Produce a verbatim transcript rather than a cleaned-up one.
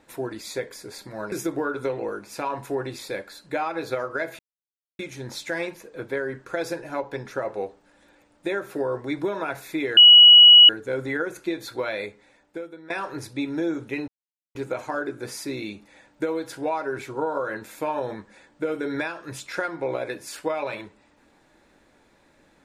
forty-six this morning. This is the word of the Lord, Psalm forty-six. God is our refuge and strength, a very present help in trouble. Therefore we will not fear, though the earth gives way, though the mountains be moved into the heart of the sea, though its waters roar and foam, though the mountains tremble at its swelling.